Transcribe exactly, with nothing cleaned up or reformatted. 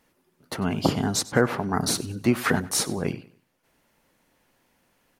To enhance performance in different ways.